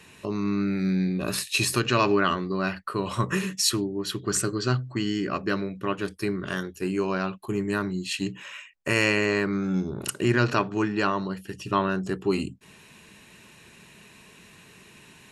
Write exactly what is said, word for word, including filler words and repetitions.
Uhm, s ci sto già lavorando, ecco, su su questa cosa qui. Abbiamo un progetto in mente, io e alcuni miei amici, ehm, in realtà vogliamo effettivamente poi